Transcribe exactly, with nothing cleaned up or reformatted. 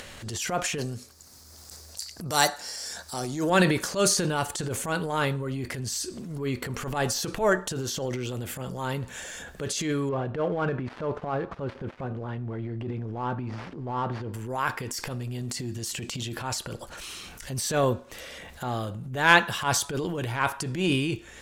disruption. But uh, you want to be close enough to the front line where you can where you can provide support to the soldiers on the front line, but you uh, don't want to be so cl- close to the front line where you're getting lobbies, lobs of rockets coming into the strategic hospital. And so uh, that hospital would have to be